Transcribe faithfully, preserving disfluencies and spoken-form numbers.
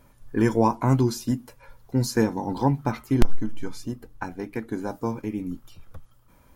Les rois indo-scythes conservent en grande partie leur culture scythe avec quelques apports helléniques.